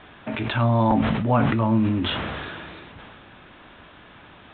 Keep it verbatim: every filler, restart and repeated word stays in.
guitar, white blonde,